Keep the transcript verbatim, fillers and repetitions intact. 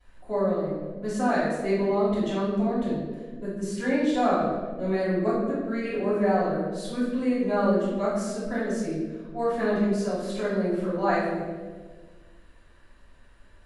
quarreling. Besides, they belonged to John Thornton. But the strange dog, no matter what the breed or valor, swiftly acknowledged Buck's supremacy or found himself struggling for life with